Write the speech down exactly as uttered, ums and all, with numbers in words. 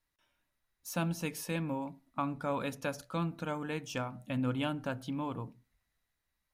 Samseksemo ankaŭ estas kontraŭleĝa en Orienta Timoro.